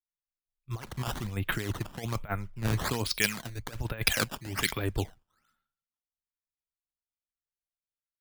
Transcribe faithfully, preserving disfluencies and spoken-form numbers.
Mike Mattingly created former band No Thorskin and the Deviled Egghead music label.